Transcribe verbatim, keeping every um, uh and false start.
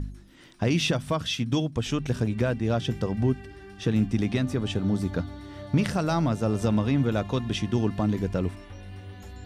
האיש שהפך שידור פשוט לחגיגה אדירה של תרבות, של אינטליגנציה ושל מוזיקה. מי חלם אז על זמרים ולהקות בשידור אולפן ליגת אלופות?